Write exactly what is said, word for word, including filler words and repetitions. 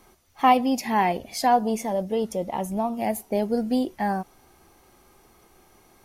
High Weed High shall be celebrated as long as there will be a